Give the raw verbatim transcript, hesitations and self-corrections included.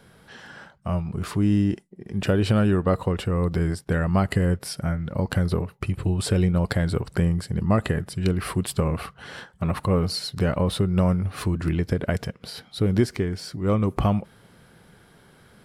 Um, if we, in traditional Yoruba culture, there's, there are markets and all kinds of people selling all kinds of things in the market, usually food stuff. And of course, there are also non-food related items. So in this case, we all know palm